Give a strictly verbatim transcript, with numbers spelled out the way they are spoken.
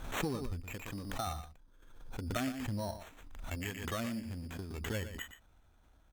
full of them kept him apart, had banked him off, and yet drained him to the dregs.